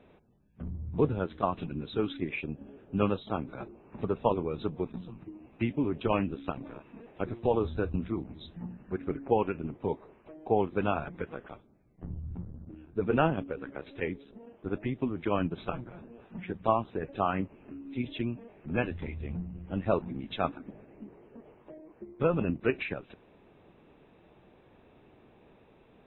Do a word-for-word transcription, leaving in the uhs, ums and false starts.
Buddha started an association known as Sangha for the followers of Buddhism. People who joined the Sangha had to follow certain rules, which were recorded in a book called Vinaya Pitaka. The Vinaya Pitaka states that the people who joined the Sangha should pass their time teaching, meditating, and helping each other. Permanent brick shelter